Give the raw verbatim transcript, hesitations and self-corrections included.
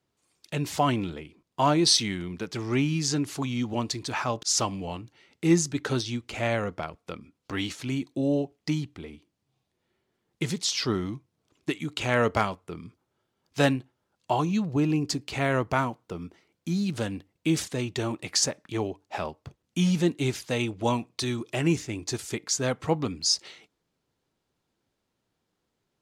And finally, I assume that the reason for you wanting to help someone is because you care about them, briefly or deeply. If it's true that you care about them, then are you willing to care about them even if they don't accept your help, even if they won't do anything to fix their problems?